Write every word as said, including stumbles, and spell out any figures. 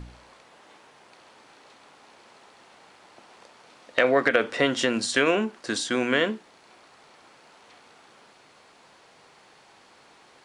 And we're going to pinch and zoom to zoom in.